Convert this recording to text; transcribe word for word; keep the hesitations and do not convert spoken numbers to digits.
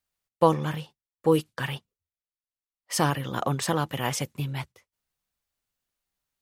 Pollari, Puikkari. Saarilla on salaperäiset nimet.